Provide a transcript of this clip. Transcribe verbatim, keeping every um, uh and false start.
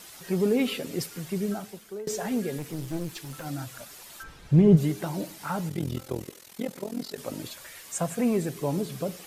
Tribulation, इस पृथ्वी में आपको क्लेश आएंगे, लेकिन मन छोटा ना कर। मैं जीता हूं, आप भी जीतोगे, ये प्रॉमिस है परमेश्वर। Suffering is a promise, but